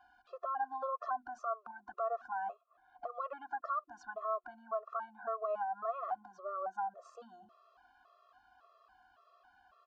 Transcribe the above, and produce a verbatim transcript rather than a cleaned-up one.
He thought of the little compass on board the Butterfly, and wondered if a compass would help anyone find her way on land as well as on the sea.